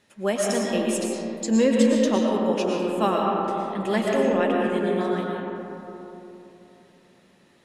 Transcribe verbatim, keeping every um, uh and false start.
west and east, to move to the top or bottom of the file, and left or right within a line.